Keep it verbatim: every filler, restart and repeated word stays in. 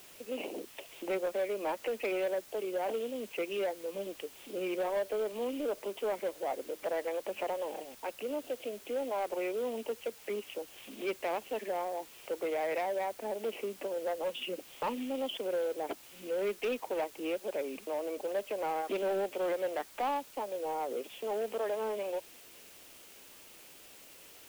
Llegó Freddy Master, enseguida la autoridad vino, enseguida al momento. Y bajó a todo el mundo y lo puso a resguardo para que no pasara nada. Aquí no se sintió nada porque yo vivo en un tercer piso y estaba cerrada porque ya era ya tardecito en la noche. Más o menos sobre las nueve y pico, las diez por ahí. No, ningún hecho nada. Y no hubo problema en las casas ni nada de eso. No hubo problema de ningún.